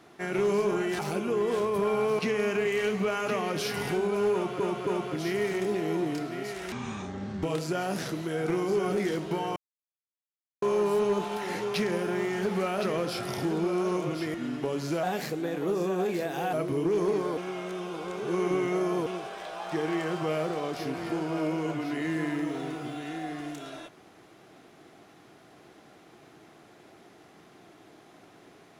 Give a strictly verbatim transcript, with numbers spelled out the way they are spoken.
روی حلو گریه براش خوب و خوب نیست با زخم روی با گریه براش خوب نیست با زخم روی ابرو گریه براش خوب نیست